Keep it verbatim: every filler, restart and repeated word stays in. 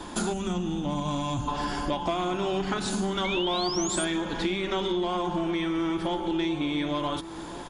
حسبنا الله وقالوا حسبنا الله سيؤتينا الله من فضله ورسوله